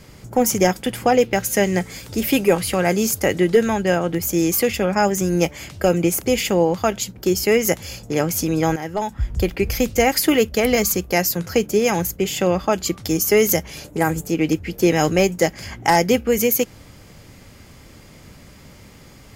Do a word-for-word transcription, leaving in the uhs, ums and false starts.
Considère toutefois les personnes qui figurent sur la liste de demandeurs de ces social housing comme des special hardship cases. Il a aussi mis en avant quelques critères sous lesquels ces cas sont traités en special hardship cases. Il a invité le député Mohamed à déposer ses